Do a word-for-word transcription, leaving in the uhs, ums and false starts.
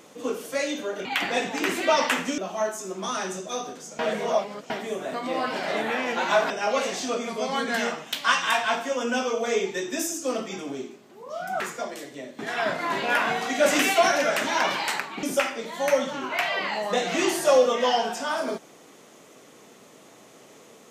put favor in that he's about to do the hearts and the minds of others. I feel that. Come on. Yeah. I, I, I wasn't sure he was going to do it again. I, I, I feel another wave that this is going to be the week. It's coming again. Yeah. Because he started a habit. Do something for you that you sowed a long time ago.